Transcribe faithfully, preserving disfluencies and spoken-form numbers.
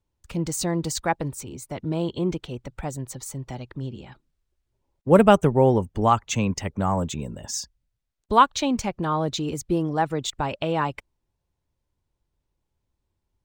can discern discrepancies that may indicate the presence of synthetic media. What about the role of blockchain technology in this? Blockchain technology is being leveraged by A I